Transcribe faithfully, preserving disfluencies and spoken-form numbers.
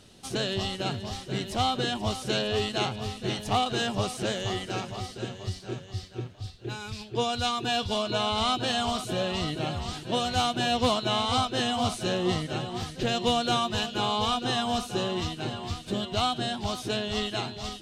حسینه کتاب حسینه کتاب حسینه غلام غلام حسینه غلام غلام حسینه که غلام نام حسینه تو دام حسینه